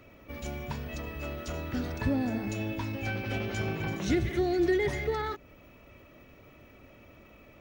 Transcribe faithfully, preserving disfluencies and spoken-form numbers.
Par toi, je fonde l'espoir.